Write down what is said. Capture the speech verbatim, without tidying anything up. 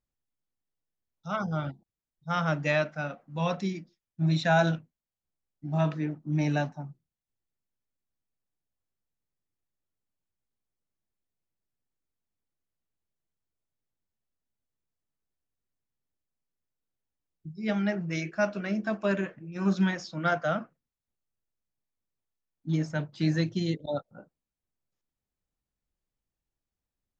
हाँ हाँ। हाँ हाँ, गया था। बहुत ही विशाल भव्य मेला था। जी हमने देखा तो नहीं था, पर न्यूज में सुना था ये सब चीजें कि अ,